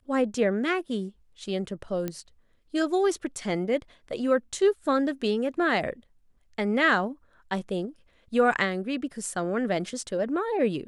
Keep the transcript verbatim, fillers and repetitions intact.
"Why, dear Maggie," she interposed, "you have always pretended that you are too fond of being admired. And now, I think, you are angry because someone ventures to admire you."